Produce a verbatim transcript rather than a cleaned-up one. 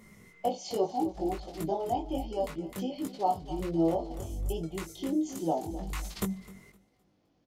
Elle se rencontre dans l'intérieur du Territoire du Nord et du Queensland.